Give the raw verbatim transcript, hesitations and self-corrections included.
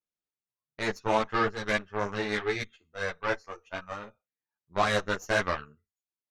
Its waters eventually reach the Bristol Channel via the Severn.